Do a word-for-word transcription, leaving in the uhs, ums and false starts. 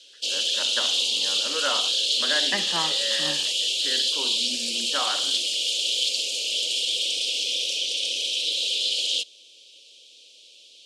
eh, scartato. Allora magari esatto. eh, cerco di limitarli.